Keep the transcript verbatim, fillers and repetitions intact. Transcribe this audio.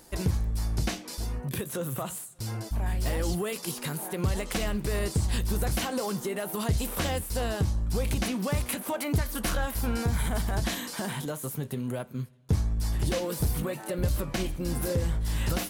Bitte was? Ey, Wick, ich kann's dir mal erklären, Bitch. Du sagst Hallo und jeder so halt die Fresse. Wickedy Wack hat vor den Tag zu treffen. Lass das mit dem Rappen. Yo, es ist Wick, der mir verbieten will. Was